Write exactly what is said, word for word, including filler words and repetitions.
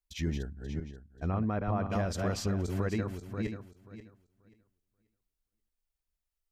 Junior, Junior, and on my podcast, Wrestling with Freddie.